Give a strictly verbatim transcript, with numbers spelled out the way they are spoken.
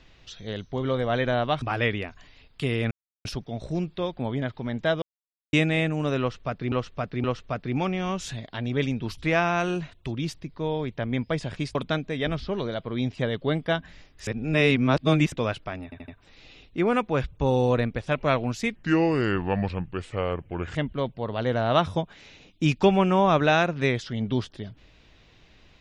el pueblo de Valera de Abajo, Valeria, que en su conjunto, como bien has comentado, tienen uno de los, patrim- los, patrim- los patrimonios eh, a nivel industrial, turístico y también paisajístico importante, ya no solo de la provincia de Cuenca, sino de toda España. Y bueno, pues por empezar por algún sitio, eh, vamos a empezar, por ejemplo, por Valera de Abajo, y cómo no hablar de su industria.